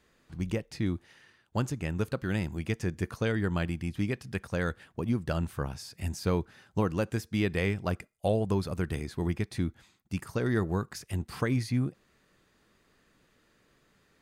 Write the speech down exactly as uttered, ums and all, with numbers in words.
We get to, once again, lift up your name. We get to declare your mighty deeds. We get to declare what you've done for us. And so, Lord, let this be a day like all those other days where we get to declare your works and praise you